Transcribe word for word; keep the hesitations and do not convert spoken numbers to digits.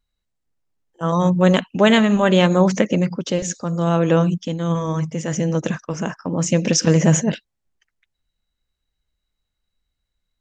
No, buena, buena memoria. Me gusta que me escuches cuando hablo y que no estés haciendo otras cosas como siempre sueles hacer.